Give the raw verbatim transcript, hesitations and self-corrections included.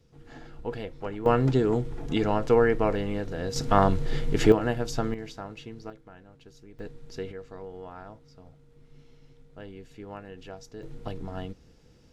Okay, what you want to do, you don't have to worry about any of this. Um, if you want to have some of your sound streams like mine, I'll just leave it sit here for a little while. So, like, if you want to adjust it like mine.